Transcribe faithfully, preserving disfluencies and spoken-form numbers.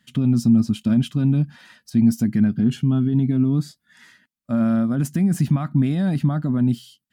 Strände, sondern so Steinstrände. Deswegen ist da generell schon mal weniger los. Äh, weil das Ding ist, ich mag Meer, ich mag aber nicht